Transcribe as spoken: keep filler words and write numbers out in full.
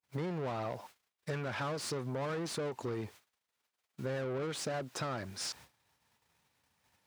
Meanwhile, in the house of Maurice Oakley, there were sad times.